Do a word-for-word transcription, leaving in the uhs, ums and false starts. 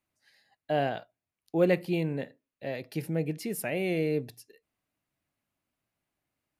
آآ ولكن آآ كيف ما قلتِ صعيب ت